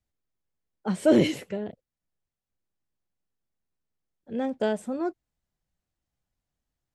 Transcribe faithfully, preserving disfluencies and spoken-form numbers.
あ、そうですか。なんかその、